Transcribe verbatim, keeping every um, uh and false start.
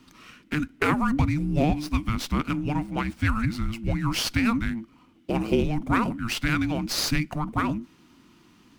And everybody loves the Vista, and one of my theories is, well, you're standing on hallowed ground. You're standing on sacred ground.